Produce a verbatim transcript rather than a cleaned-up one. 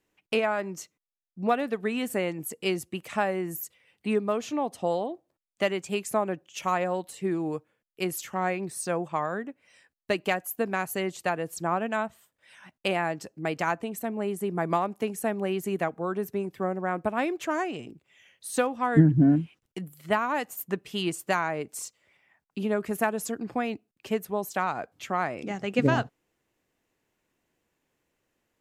And one of the reasons is because the emotional toll that it takes on a child who is trying so hard, but gets the message that it's not enough. And my dad thinks I'm lazy. My mom thinks I'm lazy. That word is being thrown around, but I am trying so hard. Mm-hmm. That's the piece that, you know, because at a certain point, kids will stop trying. Yeah, they give yeah. up.